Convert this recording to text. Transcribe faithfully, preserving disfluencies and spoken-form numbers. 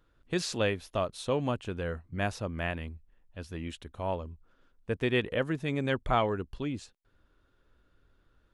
His slaves thought so much of their Massa Manning, as they used to call him, that they did everything in their power to please